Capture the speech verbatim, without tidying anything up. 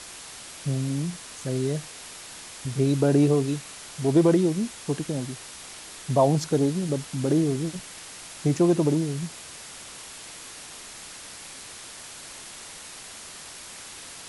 हम्म, सही है। भी बड़ी होगी। वो भी बड़ी होगी, छोटी क्यों होगी? बाउंस करेगी बट बड़ी होगी। खींचोगे तो बड़ी होगी।